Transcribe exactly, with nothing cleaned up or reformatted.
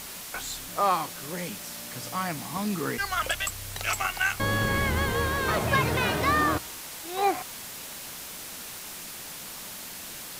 Oh, great, because I'm hungry. Come on, baby. Come on now. Oh, Spider-Man, no!